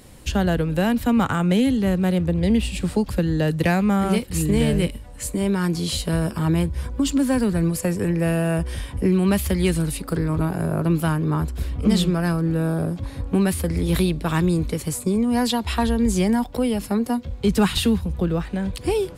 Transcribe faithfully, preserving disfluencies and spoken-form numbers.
ان شاء الله رمضان فما اعمال مريم بن ميمي باش نشوفوك في الدراما؟ لا سنة لا سنة ما عنديش اعمال، مش بالضروره المسلسل الممثل يظهر في كل رمضان معناتها نجم راهو الممثل يغيب عامين ثلاث سنين ويرجع بحاجه مزيانه وقويه فهمت؟ يتوحشوه نقولوا احنا. هي